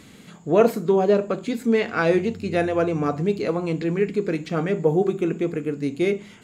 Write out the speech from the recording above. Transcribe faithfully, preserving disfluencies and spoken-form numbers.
वर्ष दो हज़ार पच्चीस में आयोजित की जाने वाली माध्यमिक एवं इंटरमीडिएट की परीक्षा में बहुविकल्पीय प्रकृति के